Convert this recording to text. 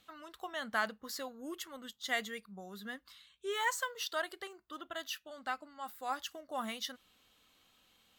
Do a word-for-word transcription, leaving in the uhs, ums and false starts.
É muito comentado por ser o último do Chadwick Boseman, e essa é uma história que tem tudo para despontar como uma forte concorrente